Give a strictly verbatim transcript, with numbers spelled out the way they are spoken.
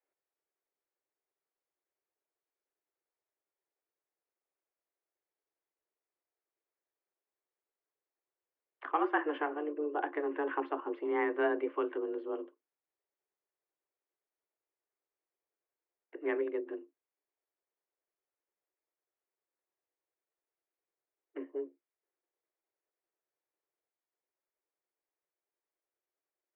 خلاص احنا شغالين بقى كده ميتين وخمسة وخمسين، يعني ده ديفولت بالنسبة لنا. جميل جدا. مهم.